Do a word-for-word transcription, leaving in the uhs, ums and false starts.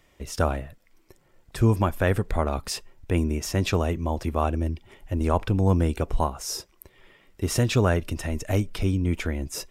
diet. Two of my favourite products being the Essential eight multivitamin and the Optimal Omega Plus. The Essential eight contains eight key nutrients